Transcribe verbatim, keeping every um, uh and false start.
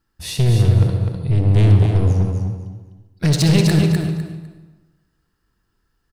Cher est né pour vous. Mais je dirais que